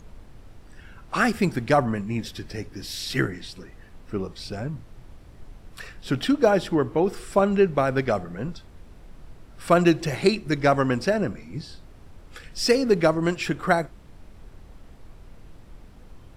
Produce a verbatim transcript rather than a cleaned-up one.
I think the government needs to take this seriously, Phillips said. So two guys who are both funded by the government, funded to hate the government's enemies, say the government should crack